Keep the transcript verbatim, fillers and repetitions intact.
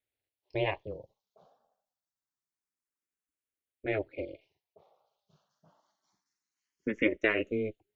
ไม่อยากอยู่ไม่โอเคคือเสียใจที่